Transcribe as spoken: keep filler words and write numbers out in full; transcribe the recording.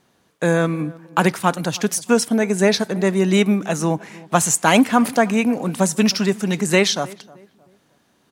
ähm, adäquat unterstützt wirst von der Gesellschaft, in der wir leben? Also was ist dein Kampf dagegen und was wünschst du dir für eine Gesellschaft?